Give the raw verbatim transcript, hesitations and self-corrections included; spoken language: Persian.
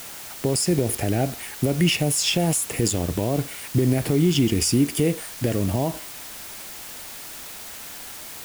با سه داوطلب و بیش از شصت هزار بار به نتایجی رسید که در آنها